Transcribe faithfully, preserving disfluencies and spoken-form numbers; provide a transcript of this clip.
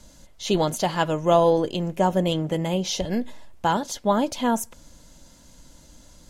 She wants to have a role in governing the nation, but White House